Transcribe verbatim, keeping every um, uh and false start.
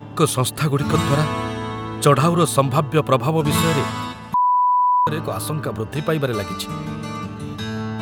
ସଂସ୍ଥାଗୁଡ଼ିକ ଦ୍ୱାରା ଚଢ଼ାଉର ସମ୍ଭାବ୍ୟ ପ୍ରଭାବ ବିଷୟରେ ଏକ ଆଶଙ୍କା ବୃଦ୍ଧି ପାଇବାରେ ଲାଗିଛି।